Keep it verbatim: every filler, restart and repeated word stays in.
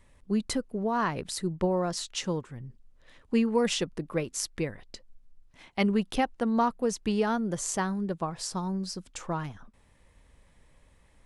We took wives who bore us children. We worshipped the Great Spirit. And we kept the Maquas beyond the sound of our songs of triumph.